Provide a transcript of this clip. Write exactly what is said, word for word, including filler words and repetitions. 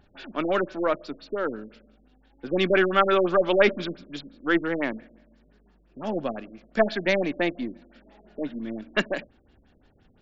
in order for us to serve. Does anybody remember those revelations? Just, just raise your hand. Nobody. Pastor Danny, thank you. Thank you, man.